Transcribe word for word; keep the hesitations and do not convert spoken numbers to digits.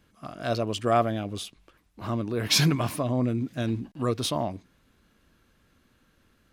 uh, as I was driving, I was humming lyrics into my phone and, and wrote the song.